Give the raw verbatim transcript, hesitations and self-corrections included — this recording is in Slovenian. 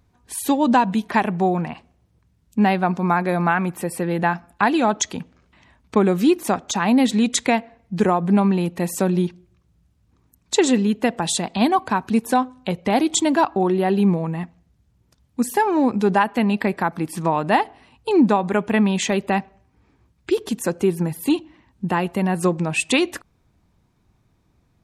Soda bikarbone. Naj vam pomagajo mamice, seveda, ali očki. Polovico čajne žličke drobno mlete soli. Če želite, pa še eno kapljico eteričnega olja limone. Vsemu dodate nekaj kapljic vode in dobro premešajte. Pikico te zmesi dajte na zobno ščetko